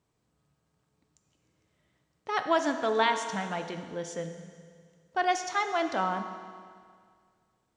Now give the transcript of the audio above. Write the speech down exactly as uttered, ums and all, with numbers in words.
That wasn't the last time I didn't listen, but as time went on,